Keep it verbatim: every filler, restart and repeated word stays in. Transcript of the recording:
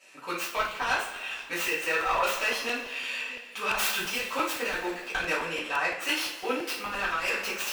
Kunstpodcast, müsst ihr jetzt selber ausrechnen. Du hast studiert Kunstpädagogik an der Uni Leipzig und Malerei und Textil.